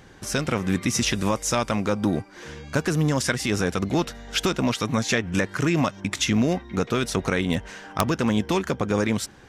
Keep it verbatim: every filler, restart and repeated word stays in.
Центра в две тысячи двадцатом году. Как изменилась Россия за этот год? Что это может означать для Крыма и к чему готовится Украине? Об этом и не только поговорим с